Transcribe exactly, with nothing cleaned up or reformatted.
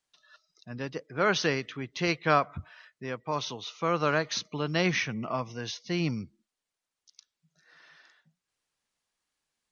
And at verse eight, we take up the apostle's further explanation of this theme.